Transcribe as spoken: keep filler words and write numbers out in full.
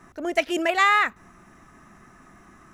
ก็มึงจะกินไหมล่ะ